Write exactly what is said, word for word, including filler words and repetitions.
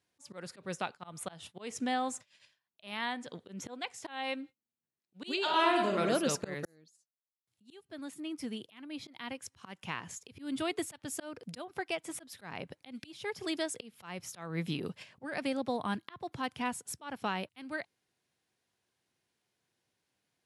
rotoscopers.com slash voicemails. And until next time, we, we are the Rotoscopers. You've been listening to the Animation Addicts podcast. If you enjoyed this episode, don't forget to subscribe and be sure to leave us a five-star review. We're available on Apple Podcasts, Spotify, and we're